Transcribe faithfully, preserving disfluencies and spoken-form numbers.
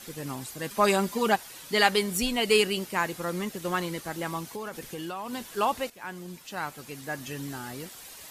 siete nostre. E poi ancora della benzina e dei rincari, probabilmente domani ne parliamo ancora, perché l'O N E P, l'OPEC ha annunciato che da gennaio